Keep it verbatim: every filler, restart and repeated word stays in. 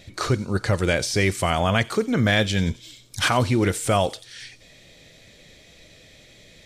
couldn't recover that save file. And I couldn't imagine how he would have felt